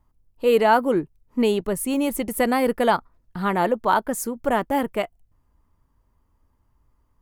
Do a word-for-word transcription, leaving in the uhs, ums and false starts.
ஏய் ராகுல், நீ இப்ப சீனியர் சிட்டிசனா இருக்கலாம், ஆனாலும் பாக்க சூப்பராதான் இருக்க.